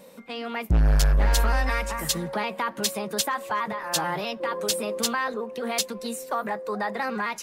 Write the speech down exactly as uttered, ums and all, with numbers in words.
Tenho mais fanática, cinquenta por cento safada, quarenta por cento maluco e o resto que sobra toda dramática.